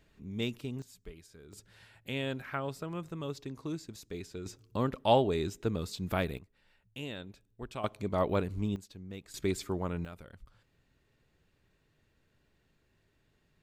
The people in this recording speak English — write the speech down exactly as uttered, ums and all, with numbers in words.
making spaces, and how some of the most inclusive spaces aren't always the most inviting. And we're talking about what it means to make space for one another.